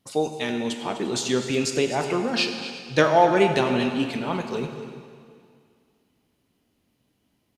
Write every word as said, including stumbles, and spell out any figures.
powerful and most populous European state after Russia. They're already dominant economically.